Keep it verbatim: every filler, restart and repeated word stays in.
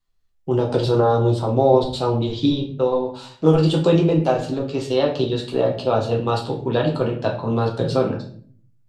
una persona muy famosa, un viejito, mejor dicho, pueden inventarse lo que sea que ellos crean que va a ser más popular y conectar con más personas.